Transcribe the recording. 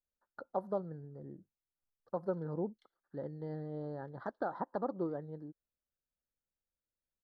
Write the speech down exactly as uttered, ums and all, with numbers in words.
افضل من ال... افضل من الهروب. لان يعني حتى حتى برضو يعني